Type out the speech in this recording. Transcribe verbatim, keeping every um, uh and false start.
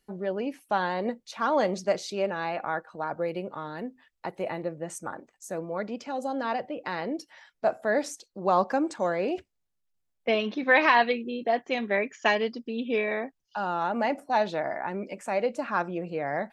a really fun challenge that she and I are collaborating on at the end of this month. So more details on that at the end. But first, welcome, Tori. Thank you for having me, Betsy. I'm very excited to be here. Uh, my pleasure. I'm excited to have you here.